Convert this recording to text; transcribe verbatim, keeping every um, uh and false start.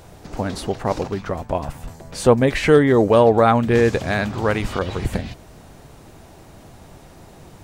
points will probably drop off. So make sure you're well-rounded and ready for everything.